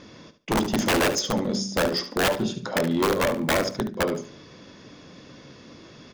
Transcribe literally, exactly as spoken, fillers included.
Durch die Verletzung ist seine sportliche Karriere im Basketball